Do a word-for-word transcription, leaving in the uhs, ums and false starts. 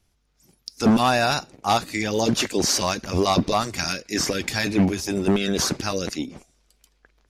The Maya archaeological site of La Blanca is located within the municipality.